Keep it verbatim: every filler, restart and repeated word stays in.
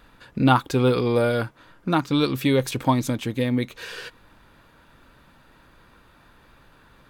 knocked a little, uh, knocked a little few extra points on your game week.